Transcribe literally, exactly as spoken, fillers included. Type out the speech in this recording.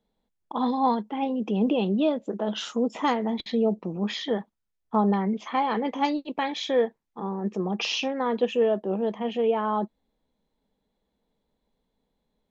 哦，带一点点叶子的蔬菜，但是又不是，好难猜啊。那它一般是嗯怎么吃呢？就是比如说它是要